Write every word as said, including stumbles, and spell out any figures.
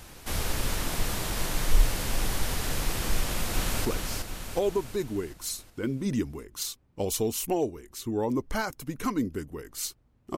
All the big wigs, then medium wigs. Also small wigs who are on the path to becoming big wigs.